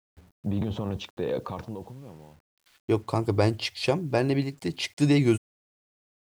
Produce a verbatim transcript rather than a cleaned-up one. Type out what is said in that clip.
Bir gün sonra çıktı ya. Kartında okunmuyor mu o? Yok kanka ben çıkacağım. Benle birlikte çıktı diye göz